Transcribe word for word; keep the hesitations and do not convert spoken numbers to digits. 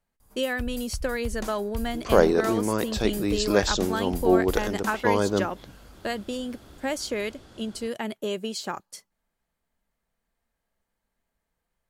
There are many stories about women and girls thinking they were applying for an average job, but being pressured into an heavy shot.